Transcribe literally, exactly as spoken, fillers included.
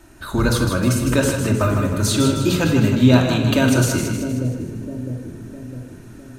Mejoras urbanísticas de pavimentación y jardinería en Kansas City.